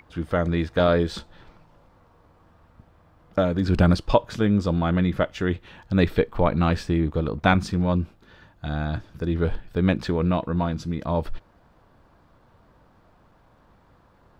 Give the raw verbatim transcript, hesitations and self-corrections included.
So we found these guys. Uh, these were done as Poxlings on my Manufactory, and they fit quite nicely. We've got a little dancing one uh, that either, if they meant to or not, reminds me of